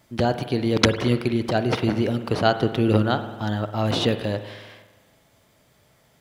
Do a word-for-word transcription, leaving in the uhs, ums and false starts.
जाति के लिए अभ्यर्थियों के लिए चालीस फीसदी अंक के साथ उत्तीर्ण होना आवश्यक है।